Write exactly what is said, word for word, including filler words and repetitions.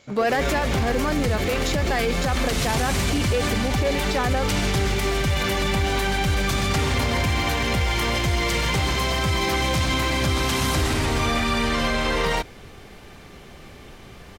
वराच्या धर्मनिरपेक्षतायेच्या प्रचारात ही एक मुखेल चालक